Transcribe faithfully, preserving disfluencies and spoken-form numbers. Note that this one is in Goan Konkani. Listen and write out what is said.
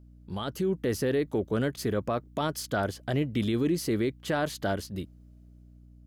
माथ्यू टेसेरे कोकोनट सिरपाक पांच स्टार्स आनी डिलिव्हरी सेवेक चार स्टार्स दी.